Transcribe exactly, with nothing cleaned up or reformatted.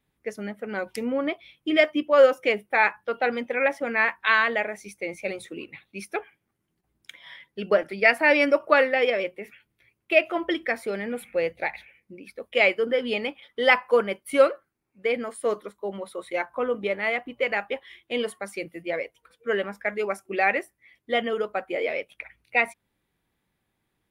que es una enfermedad autoinmune, y la tipo dos, que está totalmente relacionada a la resistencia a la insulina. ¿Listo? Y bueno, ya sabiendo cuál es la diabetes, ¿qué complicaciones nos puede traer? ¿Listo? Que ahí es donde viene la conexión de nosotros como Sociedad Colombiana de Apiterapia en los pacientes diabéticos. Problemas cardiovasculares, la neuropatía diabética. Casi